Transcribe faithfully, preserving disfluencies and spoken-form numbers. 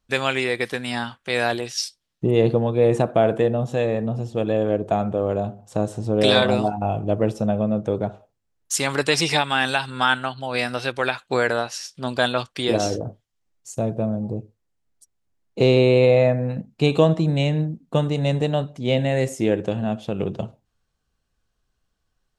De me olvidé que tenía pedales. Sí, es como que esa parte no se, no se suele ver tanto, ¿verdad? O sea, se suele ver más Claro. la, la persona cuando toca. Siempre te fijas más en las manos moviéndose por las cuerdas, nunca en los pies. Claro, exactamente. Em, ¿qué continen- continente no tiene desiertos en absoluto?